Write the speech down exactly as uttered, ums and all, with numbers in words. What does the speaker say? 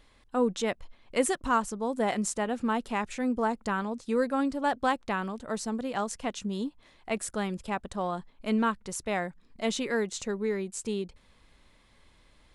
Oh, Jip, is it possible that instead of my capturing Black Donald, you are going to let Black Donald or somebody else catch me?" exclaimed Capitola, in mock despair, as she urged her wearied steed.